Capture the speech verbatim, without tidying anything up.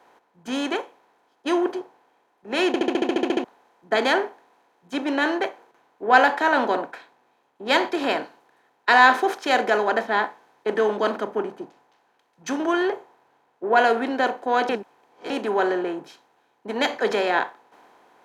diide iwdi leydi dañal jibinande wala kala gonka yanti hen ala fof ciergal wadata e dow gonka politique jumbulle wala windar kooje leydi wala leydi ndi neddo jeya